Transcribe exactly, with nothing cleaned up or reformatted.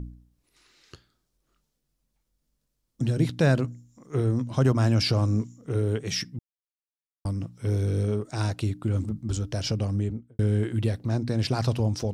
Ugye a Richter ö, hagyományosan ö, és áll ki különböző társadalmi ö, ügyek mentén, és láthatóan fontos